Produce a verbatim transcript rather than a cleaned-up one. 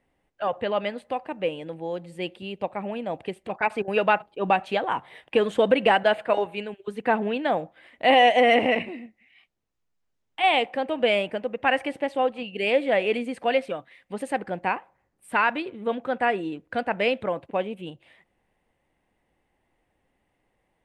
Ó, pelo menos toca bem. Eu não vou dizer que toca ruim, não. Porque se tocasse ruim, eu, bat- eu batia lá. Porque eu não sou obrigada a ficar ouvindo música ruim, não. É, é... é, cantam bem, cantam bem. Parece que esse pessoal de igreja, eles escolhem assim, ó. Você sabe cantar? Sabe? Vamos cantar aí. Canta bem, pronto, pode vir.